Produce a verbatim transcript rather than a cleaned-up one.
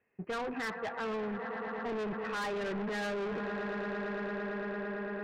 You don't have to own an entire node.